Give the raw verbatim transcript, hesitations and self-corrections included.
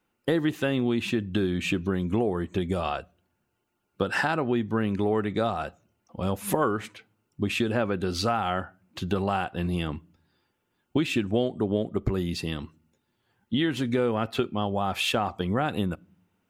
Everything we should do should bring glory to God. But how do we bring glory to God? Well, first, we should have a desire to delight in Him. We should want to want to please Him. Years ago, I took my wife shopping right in the